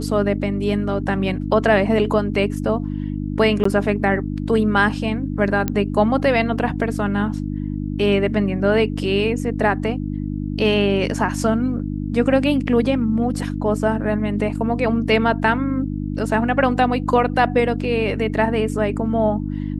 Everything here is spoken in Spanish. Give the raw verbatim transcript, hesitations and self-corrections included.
incluso dependiendo también otra vez del contexto, puede incluso afectar tu imagen, ¿verdad? De cómo te ven otras personas, eh, dependiendo de qué se trate. Eh, o sea, son, yo creo que incluye muchas cosas realmente. Es como que un tema tan, o sea, es una pregunta muy corta, pero que detrás de eso hay como